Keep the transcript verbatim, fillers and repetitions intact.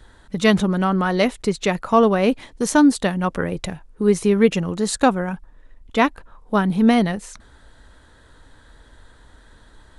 The gentleman on my left is Jack Holloway, the Sunstone operator, who is the original discoverer. Jack Juan Jimenez.